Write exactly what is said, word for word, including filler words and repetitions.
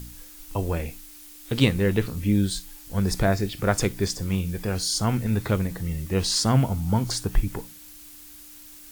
away. Again, there are different views on this passage, but I take this to mean that there are some in the covenant community. There's some amongst the people